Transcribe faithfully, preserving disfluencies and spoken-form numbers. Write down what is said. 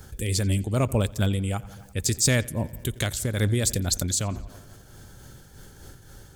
Et ei se niin kuin veropoliittinen linja. Et sit se, että tykkääkö Federerin viestinnästä, niin se on